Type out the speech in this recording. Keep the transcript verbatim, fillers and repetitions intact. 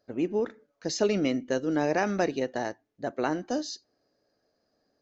herbívor que s'alimenta d'una gran varietat de plantes.